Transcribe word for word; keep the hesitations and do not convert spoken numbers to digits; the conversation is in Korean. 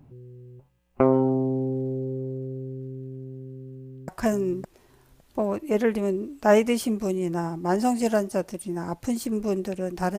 약한 뭐 예를 들면 나이 드신 분이나 만성질환자들이나 아프신 분들은 다른